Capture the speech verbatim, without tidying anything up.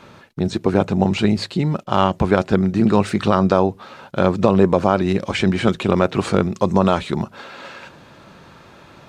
między powiatem łomżyńskim a powiatem Dingolfing-Landau w Dolnej Bawarii, osiemdziesiąt kilometrów od Monachium.